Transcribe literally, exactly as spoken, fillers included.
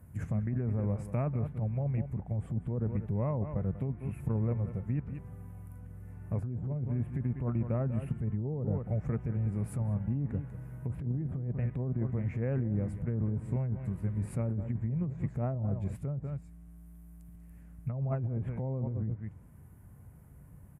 de famílias abastadas tomam-me por consultor habitual para todos os problemas da vida. As lições de espiritualidade superior, a confraternização amiga, o serviço redentor do Evangelho e as preleções dos emissários divinos ficaram à distância. Não mais a escola da virtude.